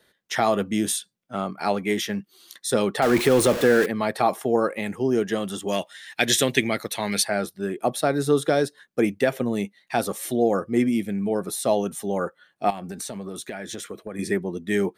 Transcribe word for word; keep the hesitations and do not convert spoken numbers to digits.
child abuse um, allegation. So Tyreek Hill's up there in my top four, and Julio Jones as well. I just don't think Michael Thomas has the upside as those guys, but he definitely has a floor, maybe even more of a solid floor um, than some of those guys, just with what he's able to do.